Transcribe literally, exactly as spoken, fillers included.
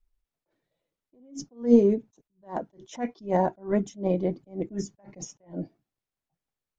It is believed that the Chechia originated in Uzbekistan.